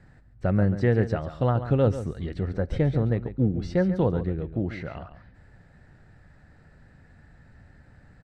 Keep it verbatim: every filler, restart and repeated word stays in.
咱们接着讲赫拉克勒斯，也就是在天上的那个五仙座的这个故事啊。